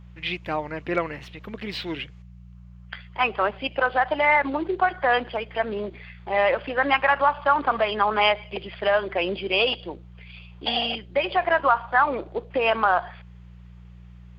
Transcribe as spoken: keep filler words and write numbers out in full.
digital, né, pela Unesp? Como que ele surge? É, então, esse projeto ele é muito importante aí para mim. É, eu fiz a minha graduação também na Unesp de Franca, em Direito, e desde a graduação, o tema